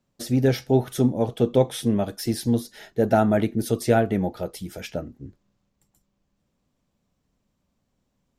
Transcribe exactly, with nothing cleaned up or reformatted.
Widerspruch zum orthodoxen Marxismus der damaligen Sozialdemokratie verstanden.